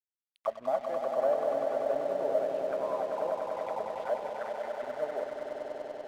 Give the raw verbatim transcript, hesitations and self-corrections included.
Однако это правило никогда не было рассчитано на то, чтобы мешать открытию переговоров.